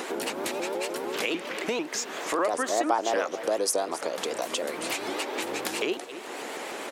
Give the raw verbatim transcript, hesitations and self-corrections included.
Eight pinks for a pursuit challenge. If I know what the bird is, then I'm not going to do that joke. Eight